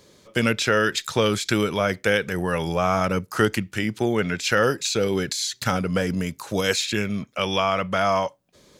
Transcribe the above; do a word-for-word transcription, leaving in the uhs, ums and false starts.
In a church close to it like that, there were a lot of crooked people in the church, so it's kind of made me question a lot about